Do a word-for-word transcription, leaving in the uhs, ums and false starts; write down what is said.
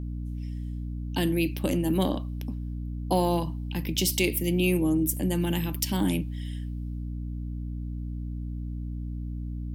and re-putting them up, or I could just do it for the new ones, and then when I have time,